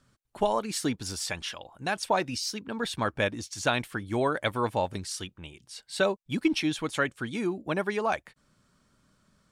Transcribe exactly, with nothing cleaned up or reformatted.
Quality sleep is essential, and that's why the Sleep Number Smart Bed is designed for your ever-evolving sleep needs. So you can choose what's right for you whenever you like.